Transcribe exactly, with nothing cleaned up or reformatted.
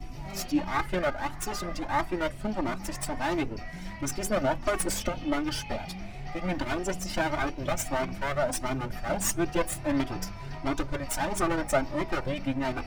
die A vierhundertachtzig und die A vierhundertfünfundachtzig zu reinigen. Das Gießener Nordkreuz ist stundenlang gesperrt. Gegen den dreiundsechzig Jahre alten Lastwagenfahrer aus Rheinland-Pfalz wird jetzt ermittelt. Laut der Polizei soll er mit seinem L K W gegen eine